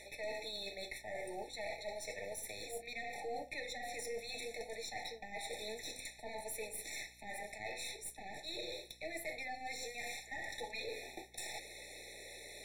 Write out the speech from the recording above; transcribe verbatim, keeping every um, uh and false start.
Camp Make Fire U, já, já mostrei pra vocês. Miracle, que eu já fiz um vídeo, então eu vou deixar aqui embaixo o link, como vocês fazem caixas, tá? E eu recebi na lojinha Natui.